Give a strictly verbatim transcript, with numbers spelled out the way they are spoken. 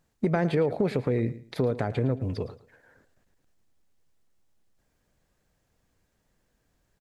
一般只有护士会做打针的工作。